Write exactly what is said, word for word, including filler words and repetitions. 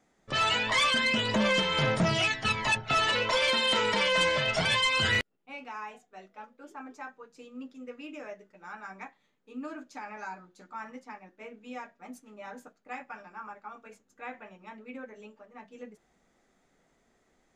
Hey guys, welcome to Samacha Pochi. இன்னைக்கு இந்த video எதுக்குன்னா நாங்க இன்னொரு சேனல் ஆரம்பிச்சிருக்கோம். அந்த சேனல் பேர் V R Twins. நீங்க யாரும் subscribe பண்ணலனா மறக்காம போய் subscribe பண்ணிருங்க. அந்த வீடியோட லிங்க் வந்து நான் கீழ